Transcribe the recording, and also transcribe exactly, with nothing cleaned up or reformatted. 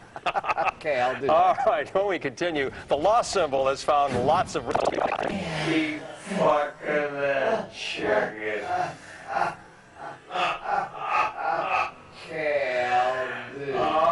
Okay, I'll do that. All right, when we continue, the lost symbol has found lots of... Keep fucking that chicken. Okay, I'll do